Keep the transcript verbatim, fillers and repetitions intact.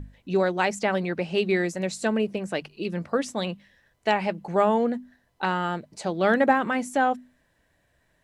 your lifestyle and your behaviors. And there's so many things, like even personally, that I have grown um, to learn about myself.